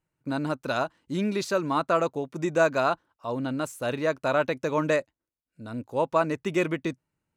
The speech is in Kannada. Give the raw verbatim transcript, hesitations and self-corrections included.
ನನ್ಹತ್ರ ಇಂಗ್ಲಿಷಲ್ಲ್ ಮಾತಾಡೋಕ್ ಒಪ್ದಿದ್ದಾಗ ಅವ್ನನ್ನ ಸರ್ಯಾಗ್ ತರಾಟೆಗ್ ತಗೊಂಡೆ, ನಂಗ್ ಕೋಪ ನೆತ್ತಿಗೇರ್ಬಿಟಿತ್.